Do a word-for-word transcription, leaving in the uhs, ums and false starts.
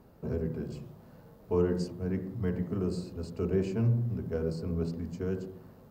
heritage. For its meticulous restoration, the Garrison Wesley Church